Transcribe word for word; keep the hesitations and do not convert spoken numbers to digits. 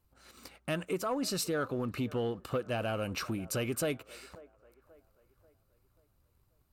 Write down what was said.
And it's always hysterical when people put that out on tweets. Like, it's like,